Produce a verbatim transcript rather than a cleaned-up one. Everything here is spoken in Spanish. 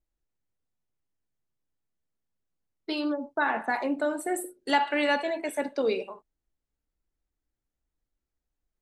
Sí, me pasa. Entonces, la prioridad tiene que ser tu hijo.